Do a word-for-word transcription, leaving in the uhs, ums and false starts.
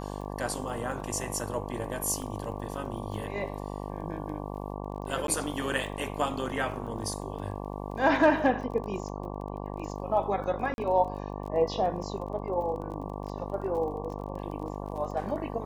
casomai anche senza troppi ragazzini, troppe famiglie. Eh. La cosa migliore è quando riaprono le scuole. Ti capisco, ti capisco. No, guarda, ormai io eh, cioè, mi sono proprio mi sono proprio reso conto di questa cosa. Non ricordo